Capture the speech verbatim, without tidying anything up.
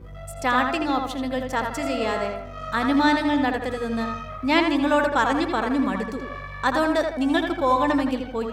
Starting ഓപ്ഷനുകൾ ചർച്ച ചെയ്യാതെ അനുമാനങ്ങൾ നടത്തരുതെന്ന് ഞാൻ നിങ്ങളോട് പറഞ്ഞു പറഞ്ഞു മടുത്തു. അതോണ്ട് നിങ്ങൾക്ക് പോകണമെങ്കിൽ പോയി.